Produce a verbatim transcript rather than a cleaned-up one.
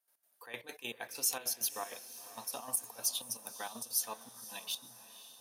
Craig McGee exercised his right not to answer questions on the grounds of self-incrimination.